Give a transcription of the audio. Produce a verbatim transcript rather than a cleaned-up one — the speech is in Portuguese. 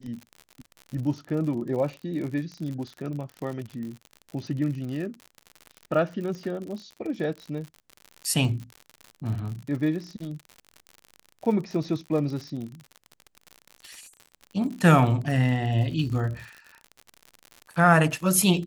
e, e buscando, eu acho que eu vejo assim, buscando uma forma de conseguir um dinheiro para financiar nossos projetos, né? Sim. Uhum. Eu vejo assim. Como que são seus planos assim? Então, é, Igor, cara, tipo assim,